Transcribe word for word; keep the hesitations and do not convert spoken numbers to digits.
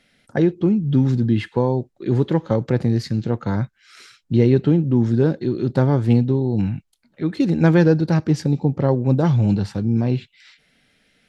Aí eu tô em dúvida, bicho, qual eu vou trocar, eu pretendo esse ano trocar. E aí eu tô em dúvida, eu, eu tava vendo, eu queria, na verdade eu tava pensando em comprar alguma da Honda, sabe? Mas